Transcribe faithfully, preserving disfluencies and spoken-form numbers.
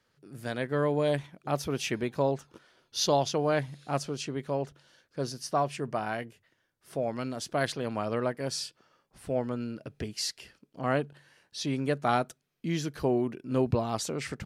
vinegar away. That's what it should be called. Sauce away. That's what it should be called. Because it stops your bag forming, especially in weather like this, forming a bisque. All right? So you can get that. Use the code NOBLASTERS for